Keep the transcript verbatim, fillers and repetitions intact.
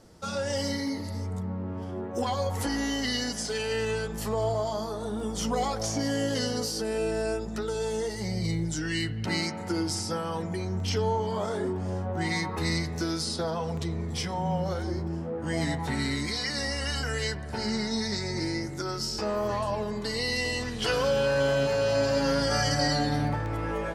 Wildfields and floods, rocks, hills and plains, repeat the sounding joy, repeat the sounding joy, repeat, repeat the sounding joy.